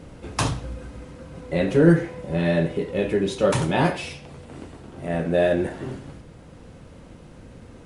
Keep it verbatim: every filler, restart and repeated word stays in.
enter, and hit enter to start the match, and then